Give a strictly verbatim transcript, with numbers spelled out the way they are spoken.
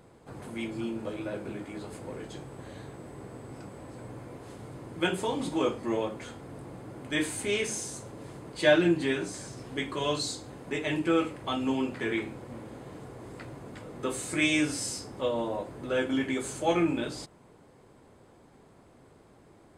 we mean by liabilities of origin. When firms go abroad, they face challenges because they enter unknown terrain. The phrase uh, liability of foreignness